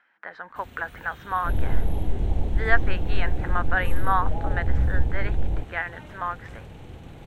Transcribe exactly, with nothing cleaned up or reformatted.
som kopplas till hans mage. Via P G kan man föra in mat och medicin direkt till Garanets magsäck.